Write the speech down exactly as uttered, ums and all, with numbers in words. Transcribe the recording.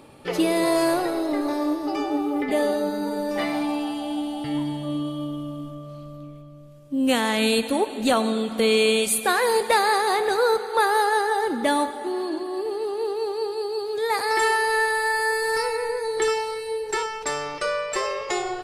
chào đời. Ngài thuốc dòng tỳ xá đa nước ma độc